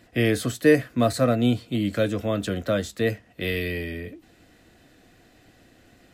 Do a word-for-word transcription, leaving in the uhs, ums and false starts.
えー、そして、まあ、さらに海上保安庁に対して、えー